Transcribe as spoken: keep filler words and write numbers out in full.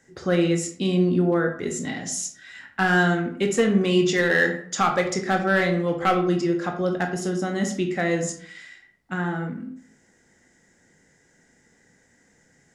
plays in your business. Um, it's a major topic to cover, and we'll probably do a couple of episodes on this because um,